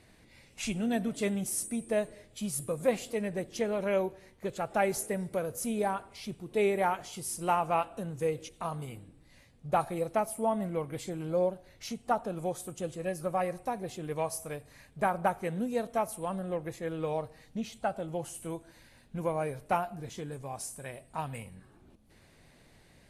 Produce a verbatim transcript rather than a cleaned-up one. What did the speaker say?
Și nu ne duce în ispită, ci zbăvește-ne de cel rău, căci a ta este împărăția și puterea și slava în veci. Amin. Dacă iertați oamenilor greșelile lor, și Tatăl vostru cel ceresc vă va ierta greșelile voastre, dar dacă nu iertați oamenilor greșelile lor, nici Tatăl vostru nu vă va ierta greșelile voastre. Amin.